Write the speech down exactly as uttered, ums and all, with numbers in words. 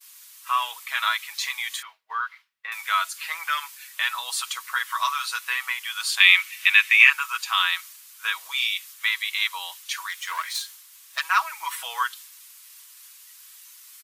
How can I continue to work in God's kingdom and also to pray for others that they may do the same, and at the end of the time, that we may be able to rejoice. And now we move forward